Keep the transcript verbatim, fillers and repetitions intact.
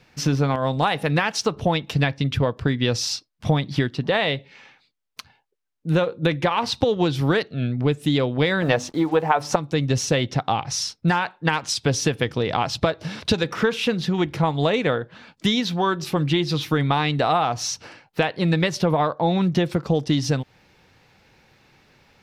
in our own life. And that's the point connecting to our previous point here today. The, the gospel was written with the awareness it would have something to say to us, not, not specifically us, but to the Christians who would come later. These words from Jesus remind us that in the midst of our own difficulties and